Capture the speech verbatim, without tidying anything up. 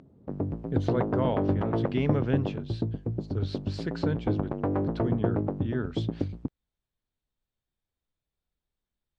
It's like golf, you know, it's a game of inches. There's six inches between your ears.